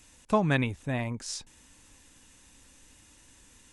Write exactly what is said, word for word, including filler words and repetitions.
So many thanks.